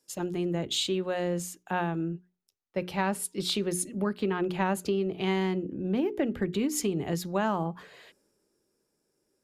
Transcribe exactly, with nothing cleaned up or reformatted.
something that she was um, the cast. She was working on casting and may have been producing as well.